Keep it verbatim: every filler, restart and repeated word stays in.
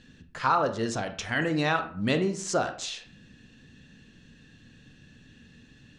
Colleges are turning out many such.